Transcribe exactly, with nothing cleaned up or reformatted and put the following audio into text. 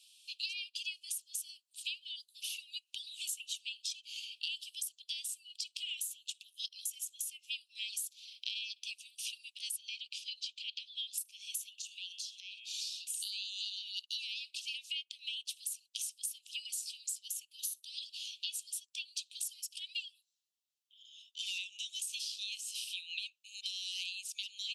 E aí eu queria ver se você viu algum filme bom recentemente e que você pudesse me indicar, assim, tipo, não sei se você viu, mas é, teve um filme brasileiro que foi indicado ao Oscar recentemente, né? E, e aí eu queria ver também, tipo assim, que se você viu esse filme, se você gostou e se você tem indicações pra mim. Ó, eu não assisti esse filme, mas minha mãe